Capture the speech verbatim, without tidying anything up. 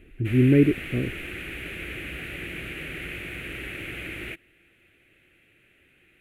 and you made it so.